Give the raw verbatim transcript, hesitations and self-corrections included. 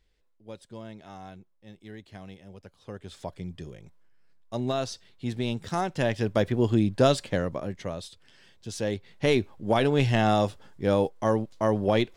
what's going on in Erie County and what the clerk is fucking doing. Unless he's being contacted by people who he does care about or trust to say, hey, why don't we have, you know, our our white